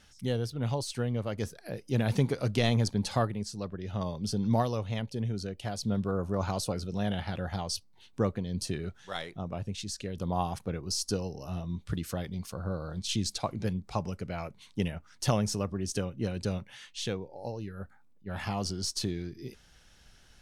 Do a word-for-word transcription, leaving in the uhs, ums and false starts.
Yeah, there's been a whole string of, I guess, uh, you know, I think a gang has been targeting celebrity homes. And Marlo Hampton, who's a cast member of Real Housewives of Atlanta, had her house broken into. Right. Um, but I think she scared them off, but it was still um, pretty frightening for her. And she's ta- been public about, you know, telling celebrities don't, you know, don't show all your your houses to